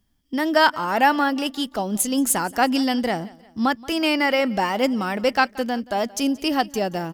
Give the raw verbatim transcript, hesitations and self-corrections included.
ನಂಗ ಆರಾಮಾಗ್ಲಿಕ್ ಈ ಕೌನ್ಸೆಲಿಂಗ್ ಸಾಕಾಗಿಲ್ಲಂದ್ರ ಮತ್ತಿನ್ನೇನರೇ ಬ್ಯಾರೆದ್ ಮಾಡ್ಬೇಕಾಗ್ತದಂತ ಚಿಂತಿ ಹತ್ಯಾದ.